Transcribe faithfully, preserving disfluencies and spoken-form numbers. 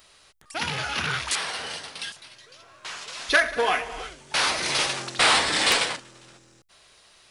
Checkpoint!